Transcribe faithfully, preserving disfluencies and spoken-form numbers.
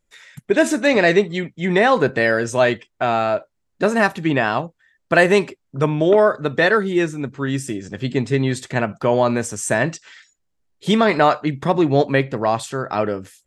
But that's the thing, and I think you you nailed it there, is like, uh, doesn't have to be now, but I think the more, the better he is in the preseason, if he continues to kind of go on this ascent, he might not, he probably won't make the roster out of